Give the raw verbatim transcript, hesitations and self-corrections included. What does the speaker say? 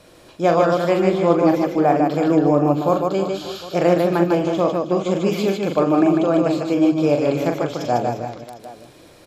E agora os trenes volven a circular entre Lugo e Monforte e Renfe mantén só dous servicios que polo momento ainda se teñen que realizar por estrada.